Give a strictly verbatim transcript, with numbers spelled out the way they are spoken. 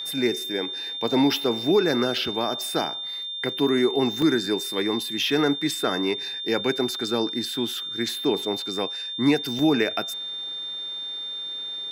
следствием, потому что воля нашего Отца, которую Он выразил в Своем Священном Писании, и об этом сказал Иисус Христос, Он сказал: «Нет воли Отца».